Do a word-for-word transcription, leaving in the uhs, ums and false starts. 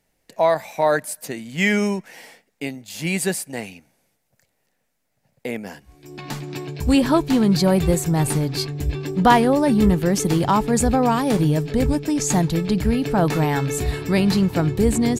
our hearts to you in Jesus' name. Amen. We hope you enjoyed this message. Biola University offers a variety of biblically centered degree programs ranging from business,